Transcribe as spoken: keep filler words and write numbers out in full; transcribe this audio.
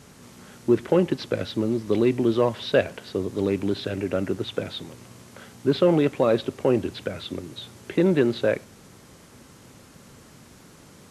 With pointed specimens, the label is offset so that the label is centered under the specimen. This only applies to pointed specimens. Pinned insects